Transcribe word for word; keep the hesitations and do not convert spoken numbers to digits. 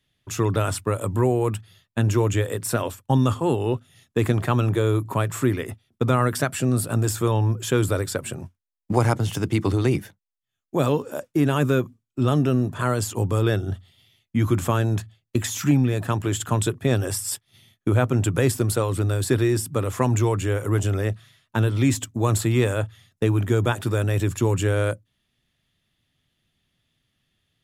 cultural diaspora abroad and Georgia itself. On the whole, they can come and go quite freely, but there are exceptions, and this film shows that exception. What happens to the people who leave? Well, in either London, Paris, or Berlin, you could find extremely accomplished concert pianists who happen to base themselves in those cities but are from Georgia originally, and at least once a year they would go back to their native Georgia